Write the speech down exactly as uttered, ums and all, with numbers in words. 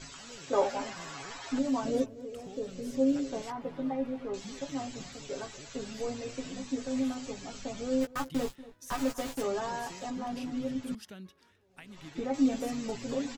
Lộ vậy như mọi người kiểu tinh tinh phải làm được trên đây thì kiểu rất này thì kiểu là kiểu mùi mấy tỉnh nó kiểu nhưng mà kiểu nó sẽ hơi áp lực áp lực cái kiểu là em là nhân viên thì rất nhiều bên một cái bốn